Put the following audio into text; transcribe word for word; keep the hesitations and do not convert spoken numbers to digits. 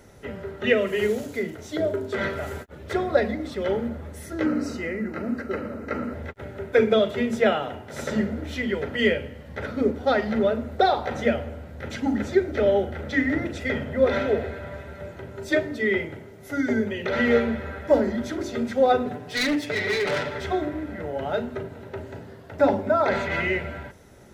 要留给将军的。招揽英雄，思贤如渴。等到天下形势有变，特派一员大将出荆州，直取渊洛。将军自领兵北出行川，直取冲原。到那时，